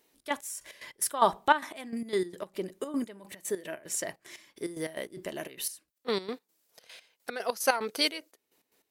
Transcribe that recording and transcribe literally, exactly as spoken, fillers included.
lyckats skapa en ny och en ung demokratirörelse i, i Belarus. Mm. Ja, men och samtidigt